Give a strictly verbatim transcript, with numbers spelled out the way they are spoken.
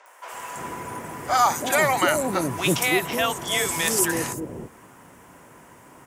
Ah, gentlemen. We can't help you, mister.